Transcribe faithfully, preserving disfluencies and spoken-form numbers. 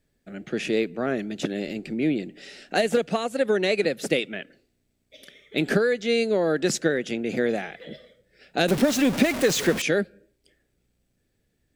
I appreciate Brian mentioning it in communion. Uh, is it a positive or negative statement? Encouraging or discouraging to hear that? Uh, the person who picked this scripture